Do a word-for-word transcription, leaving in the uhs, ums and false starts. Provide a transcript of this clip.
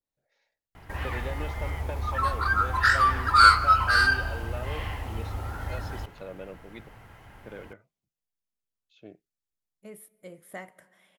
Pero ya no es tan personal, no es tan, no está ahí al lado y eso quizás sí se echa de menos un poquito, creo yo. Sí. Es exacto.